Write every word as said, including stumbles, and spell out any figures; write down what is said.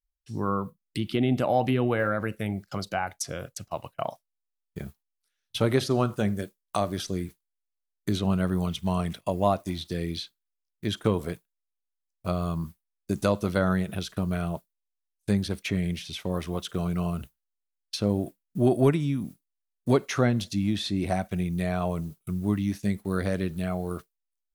we're beginning to all be aware everything comes back to, to public health. Yeah. So I guess the one thing that obviously is on everyone's mind a lot these days is COVID. Um, the Delta variant has come out. Things have changed as far as what's going on. So what, what do you, what trends do you see happening now, and, and where do you think we're headed now? We're